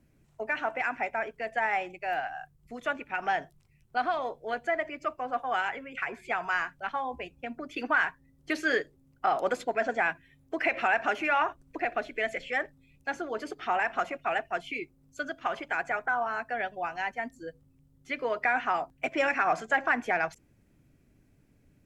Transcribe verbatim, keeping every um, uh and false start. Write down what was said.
我刚好被安排到一个在那个服装 department， 然后我在那边做工之后啊，因为还小嘛，然后每天不听话，就是呃我的 supervisor 讲不可以跑来跑去哦，不可以跑去别的 section， 但是我就是跑来跑去跑来跑去，甚至跑去打交道啊，跟人玩啊这样子，结果刚好 A P L 刚好是在放假了。